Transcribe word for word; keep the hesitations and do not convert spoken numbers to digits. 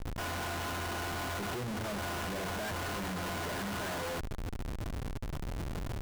It didn't help that back then the Empire